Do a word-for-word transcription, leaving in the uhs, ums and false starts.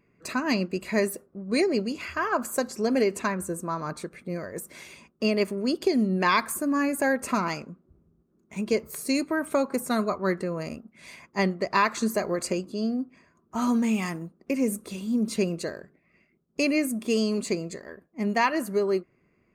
time, because really we have such limited times as mom entrepreneurs. And if we can maximize our time and get super focused on what we're doing and the actions that we're taking, oh man, it is game changer. It is game changer. And that is really